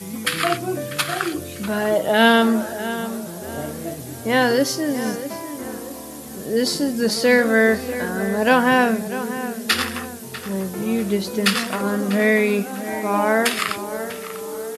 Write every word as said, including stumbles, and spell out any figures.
But um, um, yeah, this is this is the server. Um, I don't have my view distance on very far.